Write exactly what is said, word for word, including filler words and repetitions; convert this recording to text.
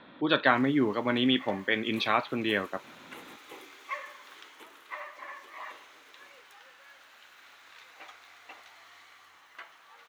ผู้จัดการไม่อยู่ครับวันนี้มีผมเป็นอินชาร์จคนเดียวครับ